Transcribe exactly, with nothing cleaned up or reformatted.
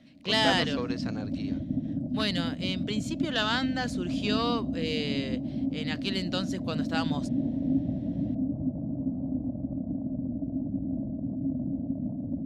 Claro. Contanos sobre esa anarquía. Bueno, en principio la banda surgió eh, en aquel entonces cuando estábamos...